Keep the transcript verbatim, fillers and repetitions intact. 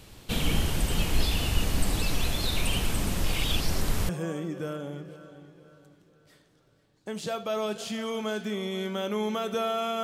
امشب برا چی اومدی؟ من اومدم